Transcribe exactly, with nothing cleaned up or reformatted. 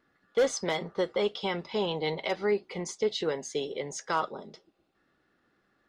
This meant that they campaigned in every constituency in Scotland.